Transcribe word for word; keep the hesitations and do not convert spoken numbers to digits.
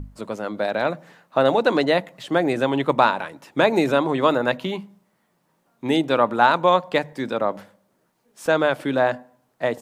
azok az emberrel, hanem oda megyek, és megnézem mondjuk a bárányt. Megnézem, hogy van-e neki négy darab lába, kettő darab szeme, füle, egy